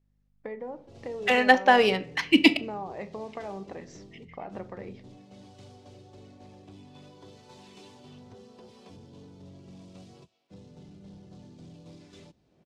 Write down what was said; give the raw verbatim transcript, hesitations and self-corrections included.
Pero te Pero no hubiera está dado. bien. No, es como para un tres, cuatro por ahí.